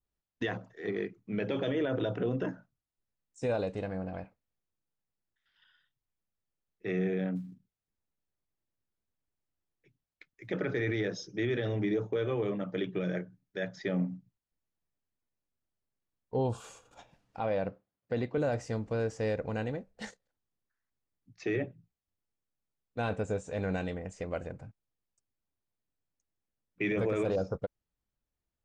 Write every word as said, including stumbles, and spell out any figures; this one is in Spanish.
Ya, eh, ¿me toca a mí la, la pregunta? Sí, dale, tírame una vez. Eh, ¿qué preferirías? ¿Vivir en un videojuego o en una película de, ac- de acción? Uf, a ver, película de acción puede ser un anime. Sí, No, entonces en un anime, cien por ciento. Siento que estaría videojuegos. súper.